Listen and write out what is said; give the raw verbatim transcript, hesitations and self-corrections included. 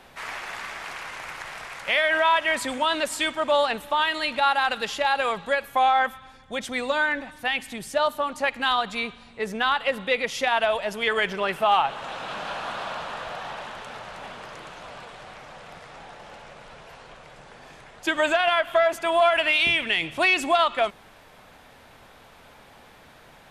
Aaron Rodgers, who won the Super Bowl and finally got out of the shadow of Brett Favre, which we learned, thanks to cell phone technology, is not as big a shadow as we originally thought. To present our first award of the evening, please welcome